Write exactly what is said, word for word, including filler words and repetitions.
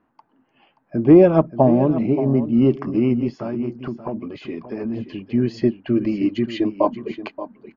Thereupon, he immediately decided to publish it and introduce it to the Egyptian public.